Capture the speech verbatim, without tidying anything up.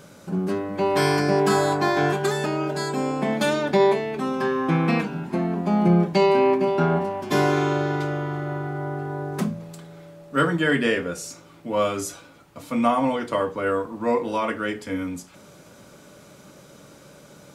Reverend Gary Davis was a phenomenal guitar player, wrote a lot of great tunes.